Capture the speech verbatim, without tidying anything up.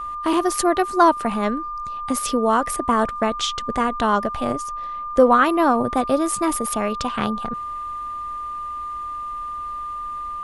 I have a sort of love for him, as he walks about wretched with that dog of his, though I know that it is necessary to hang him.